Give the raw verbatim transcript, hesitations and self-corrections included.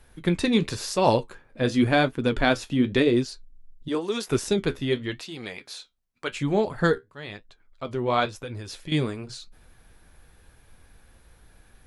If you continue to sulk, as you have for the past few days, you'll lose the sympathy of your teammates, but you won't hurt Grant otherwise than his feelings.